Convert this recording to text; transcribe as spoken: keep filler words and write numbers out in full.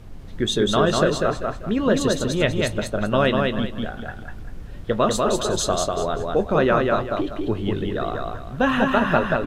Kysyin naiselta, millaisesta miehestä tämä nainen pitää. Ja vastauksen saatuaan Pokaja pikkuhiljaa, vähän vähältä